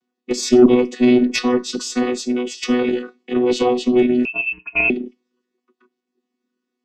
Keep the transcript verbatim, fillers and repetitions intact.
The single attained chart success in Australia and was also released